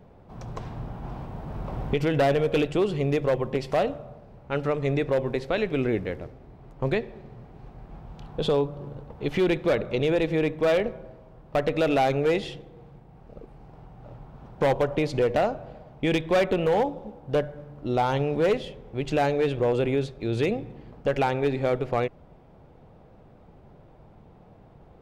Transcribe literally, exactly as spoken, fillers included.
It will dynamically choose Hindi properties file, and from Hindi properties file it will read data. Okay. So if you required, anywhere if you required particular language properties data, you require to know that language, which language browser is using, that language you have to find.